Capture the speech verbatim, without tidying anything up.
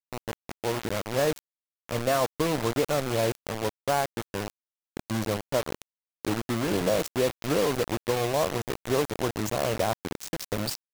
before we get on the ice. And now, boom, we're getting on the ice and we're practicing the zone coverage. It would be really nice if we had drills that would go along with it, drills that were designed after the systems